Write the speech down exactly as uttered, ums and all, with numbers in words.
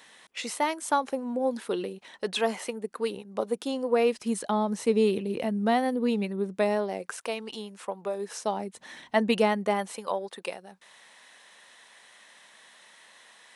She sang something mournfully, addressing the queen, but the king waved his arm severely, and men and women with bare legs came in from both sides and began dancing all together.